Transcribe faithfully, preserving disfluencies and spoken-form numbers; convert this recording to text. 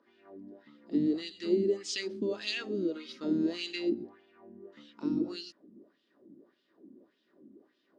and it didn't take forever to find it. I was